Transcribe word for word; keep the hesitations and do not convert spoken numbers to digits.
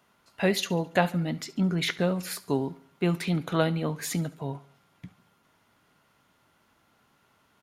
Post-war government English girls' school built in colonial Singapore.